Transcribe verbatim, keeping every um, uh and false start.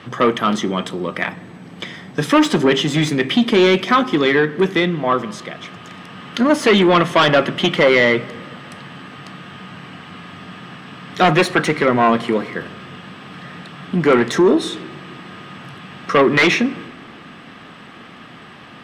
protons you want to look at. The first of which is using the P K A calculator within Marvin Sketch. And let's say you want to find out the P K A of this particular molecule here. You can go to Tools, Protonation,